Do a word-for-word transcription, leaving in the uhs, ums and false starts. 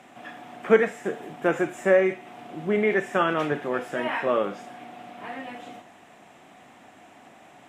Put a, does it say, we need a sign on the door saying yeah. closed?